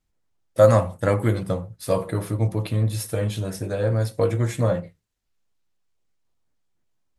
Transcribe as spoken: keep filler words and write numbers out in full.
Tá, não, tranquilo então. Só porque eu fico um pouquinho distante dessa ideia, mas pode continuar aí.